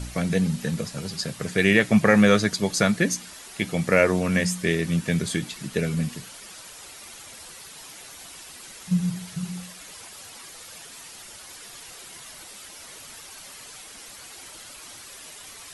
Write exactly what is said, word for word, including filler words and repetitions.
fan de Nintendo, ¿sabes? O sea, preferiría comprarme dos Xbox antes que comprar un este Nintendo Switch, literalmente.